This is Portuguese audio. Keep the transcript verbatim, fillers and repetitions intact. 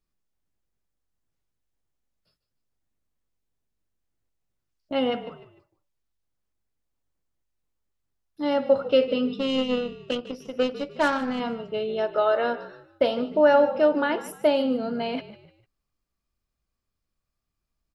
É, é porque tem que, tem que se dedicar, né, amiga? E agora, tempo é o que eu mais tenho, né?